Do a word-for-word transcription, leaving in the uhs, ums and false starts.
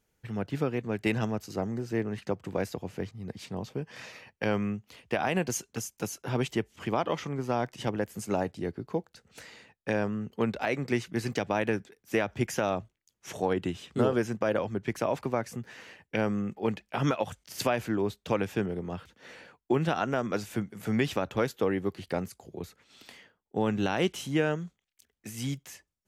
nochmal tiefer reden, weil den haben wir zusammen gesehen und ich glaube, du weißt auch, auf welchen ich hinaus will. Ähm, der eine, das, das, das habe ich dir privat auch schon gesagt, ich habe letztens Lightyear geguckt ähm, und eigentlich, wir sind ja beide sehr Pixar-freudig. Ne? Ja. Wir sind beide auch mit Pixar aufgewachsen ähm, und haben ja auch zweifellos tolle Filme gemacht. Unter anderem, also für, für mich war Toy Story wirklich ganz groß. Und Lightyear sieht